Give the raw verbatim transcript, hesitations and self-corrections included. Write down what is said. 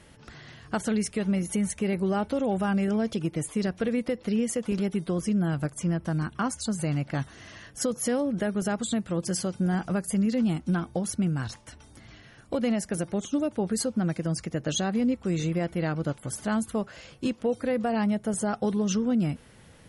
Австралискиот медицински регулатор оваа недела ќе ги тестира првите триесет илјади дози на вакцината на AstraZeneca со цел да го започне процесот на вакцинирање на осми март. Од денеска започнува пописот на македонските државјани кои живеат и работат во странство и покрај барањата за одложување